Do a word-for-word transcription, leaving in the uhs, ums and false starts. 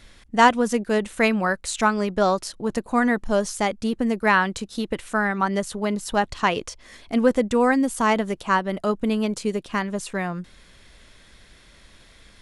That was a good framework, strongly built, with a corner post set deep in the ground to keep it firm on this wind-swept height, and with a door in the side of the cabin opening into the canvas room.